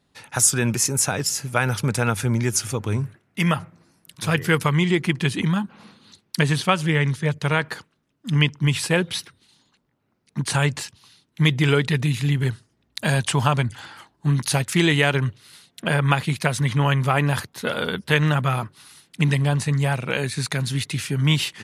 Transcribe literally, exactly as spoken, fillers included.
Hast du denn ein bisschen Zeit, Weihnachten mit deiner Familie zu verbringen? Immer. Zeit für Familie gibt es immer. Es ist fast wie ein Vertrag mit mich selbst, Zeit mit den Leuten, die ich liebe, äh, zu haben. Und seit vielen Jahren äh, mache ich das nicht nur in Weihnachten, aber in den ganzen Jahr. Es ist ganz wichtig für mich,